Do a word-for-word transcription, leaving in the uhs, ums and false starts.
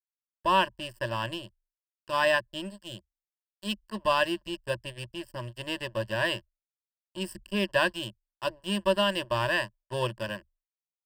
भारती सैलानी कायाकिंग गी इक बारी दी गतिविधि समझने दे बजाए इस खेढा गी अग्गें बधाने बारै गौर करन।